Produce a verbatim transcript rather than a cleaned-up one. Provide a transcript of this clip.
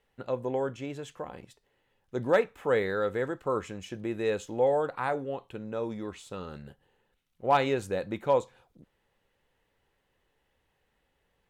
of the Lord Jesus Christ. The great prayer of every person should be this: Lord, I want to know your Son. Why is that? Because